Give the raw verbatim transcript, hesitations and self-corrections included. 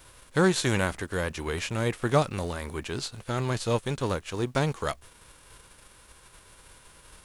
Very soon after graduation, I had forgotten the languages and found myself intellectually bankrupt.